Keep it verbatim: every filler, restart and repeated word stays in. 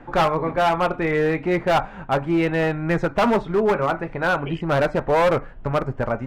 Con cada martes de queja aquí en, en eso estamos. Lu, bueno, antes que nada, muchísimas gracias por tomarte este ratito.